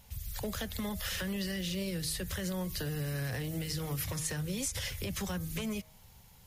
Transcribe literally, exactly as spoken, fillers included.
Concrètement, un usager se présente à une maison France Service et pourra bénéficier